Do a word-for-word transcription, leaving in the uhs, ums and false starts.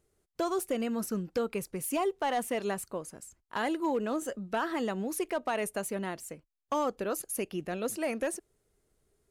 Todos tenemos un toque especial para hacer las cosas. Algunos bajan la música para estacionarse. Otros se quitan los lentes